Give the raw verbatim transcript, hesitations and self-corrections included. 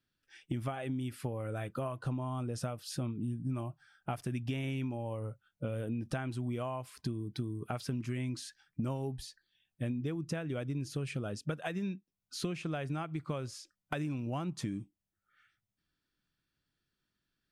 inviting me for like, oh, come on, let's have some, you know, after the game or uh, in the times we off to to have some drinks, nobs. And they would tell you I didn't socialize. But I didn't socialize not because I didn't want to.